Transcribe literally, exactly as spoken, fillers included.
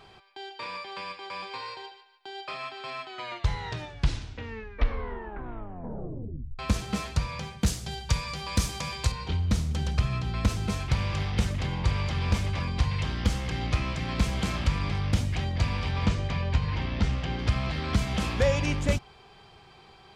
Lady, take